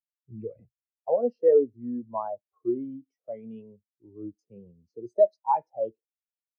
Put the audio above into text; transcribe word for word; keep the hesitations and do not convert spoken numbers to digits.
Enjoy. I want to share with you my pre-training routine. So the steps I take